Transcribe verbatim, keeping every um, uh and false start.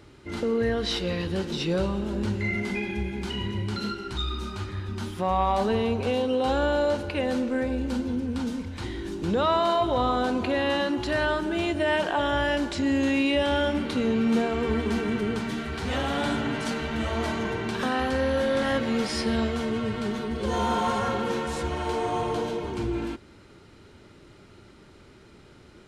We'll share the joy falling in love can bring. No one can tell me that I'm too young to know. Young to know I love you so. Love you so.